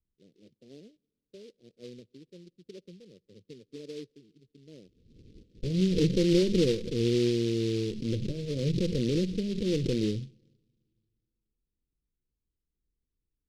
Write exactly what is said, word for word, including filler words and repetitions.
La, la paz, aún así son difíciles con menos, pero sí, no quiero decir nada. Ah, eso es lo otro. Eh, la paz de la maestra también es como que entendido.